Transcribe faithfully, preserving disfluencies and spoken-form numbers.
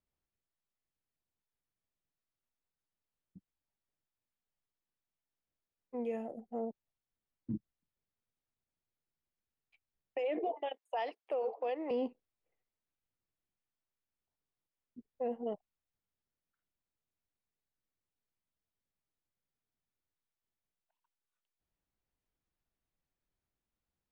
Ya, ajá. Pero más alto, Juani. Ajá.